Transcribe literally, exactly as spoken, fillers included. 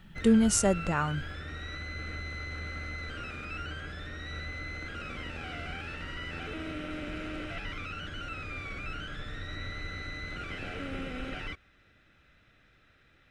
Tuna sat down.